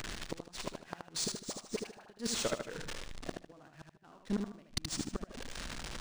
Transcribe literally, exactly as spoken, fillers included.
The last one I had was six bucks. I had a discharger, and what I have now cannot make decent bread.